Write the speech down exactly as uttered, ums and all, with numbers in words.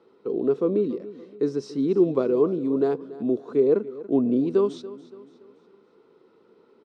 una familia, es decir, un varón y una mujer unidos